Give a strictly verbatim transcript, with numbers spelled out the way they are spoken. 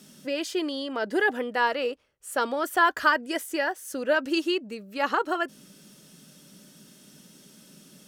अन्वेषिनि मधुरभण्डारे समोसाखाद्यस्य सुरभिः दिव्यः भवति।